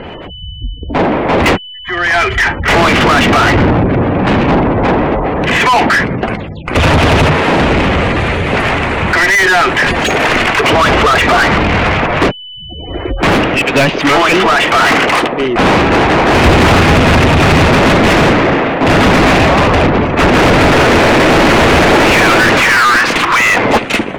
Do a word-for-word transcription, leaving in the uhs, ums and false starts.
Jury out. Throwing flashbang. Smoke. Grenade out. Deploying flashbang. Should I smoke? Deploying flashbang. Counter-terrorist win.